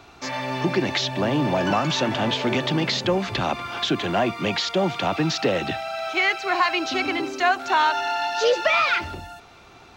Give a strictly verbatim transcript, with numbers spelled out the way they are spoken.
Who can explain why moms sometimes forget to make stovetop? So tonight, make stovetop instead. Kids, we're having chicken and stovetop. She's back!